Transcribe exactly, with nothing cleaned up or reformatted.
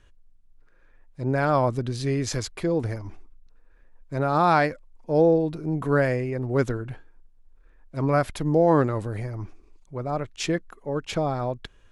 And now the disease has killed him, and I, old and gray and withered, am left to mourn over him, without a chick or child